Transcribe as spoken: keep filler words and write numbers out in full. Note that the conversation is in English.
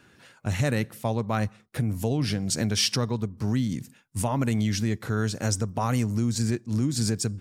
A headache followed by convulsions and a struggle to breathe. Vomiting usually occurs as the body loses it, loses its ability